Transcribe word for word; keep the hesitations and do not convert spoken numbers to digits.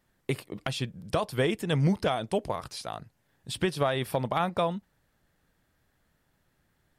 Ik, als je dat weet, dan moet daar een topper achter staan. Een spits waar je van op aan kan.